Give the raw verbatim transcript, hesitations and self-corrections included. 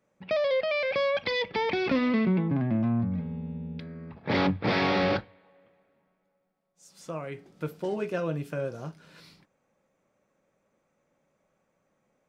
Sorry, before we go any further,